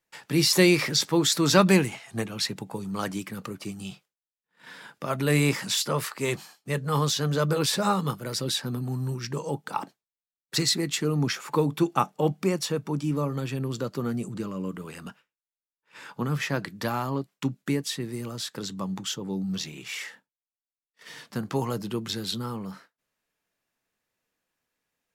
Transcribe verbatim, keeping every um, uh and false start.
Prý jste jich spoustu zabili, nedal si pokoj mladík naproti ní. Padly jich stovky, jednoho jsem zabil sám, vrazil jsem mu nůž do oka. Přisvědčil muž v koutu a opět se podíval na ženu, zda to na ní udělalo dojem. Ona však dál tupě civěla skrz bambusovou mříž. Ten pohled dobře znal.